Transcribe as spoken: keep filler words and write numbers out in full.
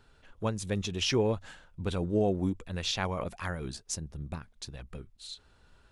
Once ventured ashore, but a war whoop and a shower of arrows sent them back to their boats.